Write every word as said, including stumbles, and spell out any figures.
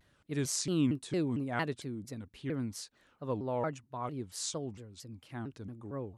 It is seen, too, in the attitudes and appearance of a large body of soldiers encamped in a grove.